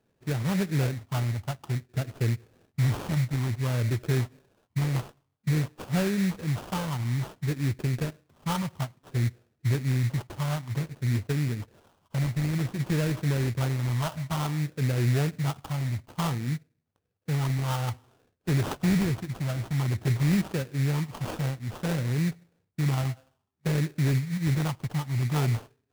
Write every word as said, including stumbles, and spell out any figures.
you haven't learned playing the backwards section, you should do as well, because there's, there's tones and sounds that you can get hammer tapped to that you just can't get from your fingers. And if you're in a situation where you're playing in a rock band and they want that kind of tone, or you're in a studio situation where the producer wants a certain sound, you know, then you're, you're going to have to come with a gun.